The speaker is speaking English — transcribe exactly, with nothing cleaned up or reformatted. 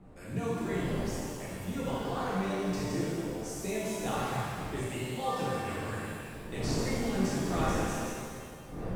No premiums, and you have a lot of mailing to do. Stamps dot com is the ultimate no-brainer. It streamlines the process